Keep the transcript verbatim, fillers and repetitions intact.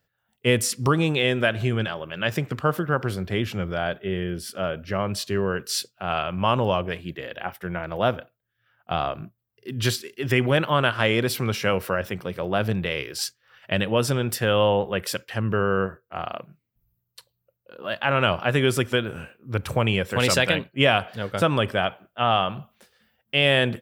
It's bringing in that human element. And I think the perfect representation of that is uh, Jon Stewart's uh, monologue that he did after nine eleven. Um, just they went on a hiatus from the show for, I think, like eleven days. And it wasn't until like September. Um, like, I don't know. I think it was like the the twentieth or twenty-second? Something. Yeah, okay. Something like that. Um, and